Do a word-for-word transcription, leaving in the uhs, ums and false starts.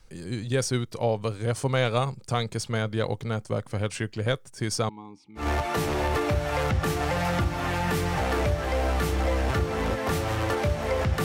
ges ut av Reformera, tankesmedja och nätverk för helgkyrklighet tillsammans med...